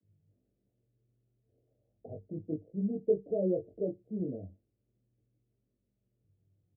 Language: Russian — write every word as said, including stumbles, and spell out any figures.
А ты почему такая скотина?